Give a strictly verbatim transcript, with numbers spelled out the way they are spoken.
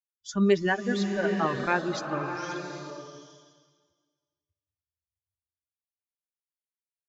Són més llargues que els radis tous.